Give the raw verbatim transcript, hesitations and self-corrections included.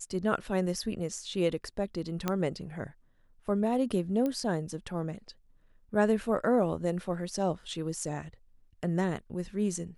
did not find the sweetness she had expected in tormenting her, for Mattie gave no signs of torment. Rather for Earl than for herself she was sad, and that with reason.